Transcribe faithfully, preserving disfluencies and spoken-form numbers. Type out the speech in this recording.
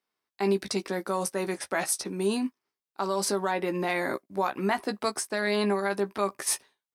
any particular goals they've expressed to me. I'll also write in there what method books they're in or other books,